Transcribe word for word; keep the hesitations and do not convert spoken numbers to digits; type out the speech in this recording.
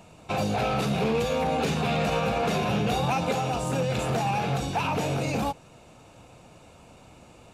I got a six pack. I won't be home.